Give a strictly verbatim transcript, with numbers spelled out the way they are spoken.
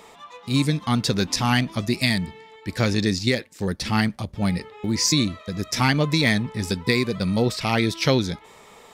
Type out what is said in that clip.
even until the time of the end, because it is yet for a time appointed. We see that the time of the end is the day that the Most High is chosen.